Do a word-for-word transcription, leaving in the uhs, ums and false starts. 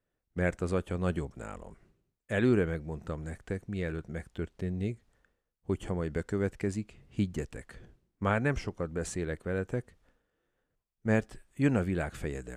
mert az atya nagyobb nálam. Előre megmondtam nektek, mielőtt megtörténnék, hogy ha majd bekövetkezik, higgyetek. Már nem sokat beszélek veletek, mert jön a világ fejedelme.